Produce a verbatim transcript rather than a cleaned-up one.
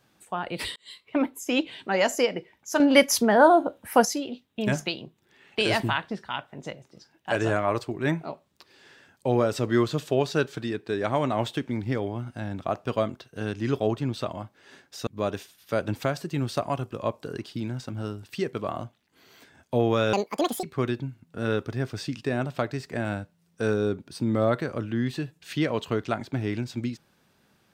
fra et, kan man sige, når jeg ser det, sådan lidt smadret fossil i en ja. sten. Det er sådan, faktisk ret fantastisk. Altså. Ja, det er ret utroligt, ikke? Jo. Og altså, vi er jo så fortsat, fordi at, jeg har jo en afstøbning herover af en ret berømt uh, lille rovdinosaur. Så var det f- den første dinosaur, der blev opdaget i Kina, som havde fire bevaret. Og, uh, og det, man kan se på det, uh, på det her fossil, det er, der faktisk er uh, sådan mørke og lyse fjereaftryk langs med halen, som viser